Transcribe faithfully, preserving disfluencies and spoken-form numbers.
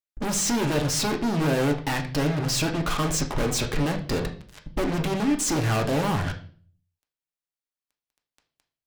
We see that a certain way, acting, and a certain consequence are connected, but we do not see how they are.